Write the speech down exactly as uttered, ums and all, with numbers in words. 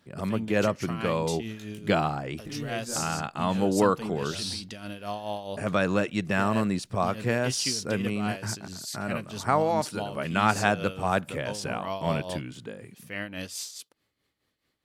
I'm a get up and go guy. Uh, I'm a workhorse. Be done at all. Have I let you down on these podcasts? I mean, I, I don't know. How often have I not had the podcast out on a Tuesday? Fairness.